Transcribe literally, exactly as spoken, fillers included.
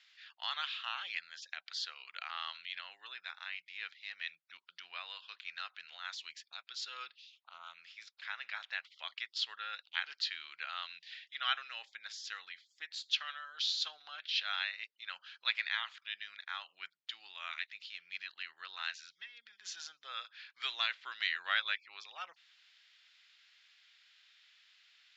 on a high in this episode. Um, you know, really the idea of him and du- Duella hooking up in last week's episode. Um, he's kind of got that fuck it sort of attitude. Um, you know, I don't know if it necessarily fits Turner so much. Uh, you know, like an afternoon out with Duella, I think he immediately realizes maybe this isn't the the life for me, right? Like it was a lot of